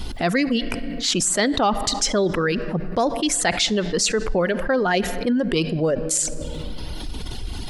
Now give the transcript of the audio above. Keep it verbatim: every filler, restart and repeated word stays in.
Every week, she sent off to Tilbury a bulky section of this report of her life in the big woods.